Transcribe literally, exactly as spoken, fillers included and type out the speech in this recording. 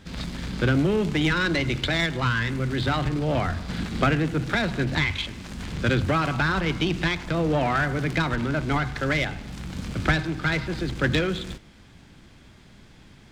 that a move beyond a declared line would result in war. But it is the President's action that has brought about a de facto war with the government of North Korea. The present crisis is produced